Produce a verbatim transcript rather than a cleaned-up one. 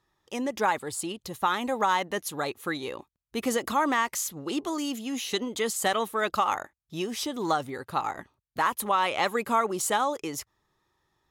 in the driver's seat to find a ride that's right for you. Because at CarMax, we believe you shouldn't just settle for a car. You should love your car. That's why every car we sell is